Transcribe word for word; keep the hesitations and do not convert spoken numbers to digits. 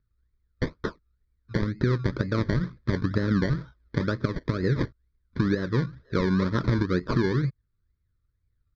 Man tye kadoka pa Buganda pa Backup College kiyabo i higa alip acel